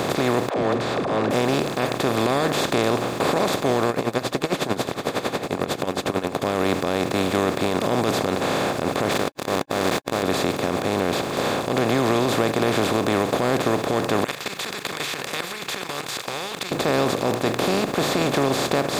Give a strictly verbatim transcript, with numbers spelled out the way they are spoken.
monthly reports on any active large-scale cross-border investigations in response to an inquiry by the European Ombudsman and pressure from Irish privacy campaigners. Under new rules, regulators will be required to report directly to the Commission every two months all details of the key procedural steps